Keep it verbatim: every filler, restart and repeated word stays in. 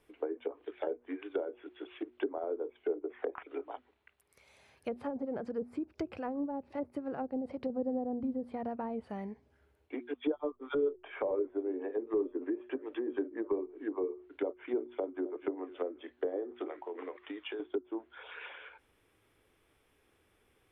weiter. Das heißt, dieses Jahr ist es das siebte Mal, dass wir das Festival machen. Jetzt haben Sie dann also das siebte Klangwald-Festival organisiert und würden dann dieses Jahr dabei sein? Dieses Jahr wird, also eine endlose Liste, natürlich sind über, über ich glaube, vierundzwanzig oder fünfundzwanzig Bands und dann kommen noch D Js dazu.